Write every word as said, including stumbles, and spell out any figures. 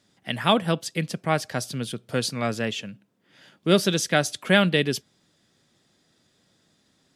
and how it helps enterprise customers with personalization. We also discussed Crown Data's